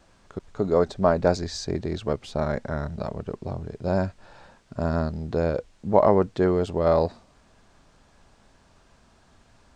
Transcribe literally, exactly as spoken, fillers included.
could, could go into my Dazzy C Ds website and that would upload it there. And uh, what I would do as well